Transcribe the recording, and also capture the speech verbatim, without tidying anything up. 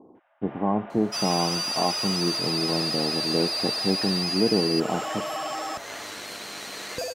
Advanced songs often use innuendo with lyrics that taken literally are cut.